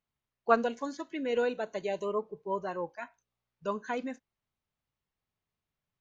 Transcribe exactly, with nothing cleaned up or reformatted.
Cuando Alfonso primero el Batallador ocupó Daroca, don Jaime